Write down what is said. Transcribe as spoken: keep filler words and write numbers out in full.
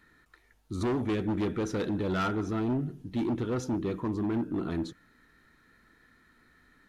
So werden wir besser in der Lage sein, die Interessen der Konsumenten einzubringen.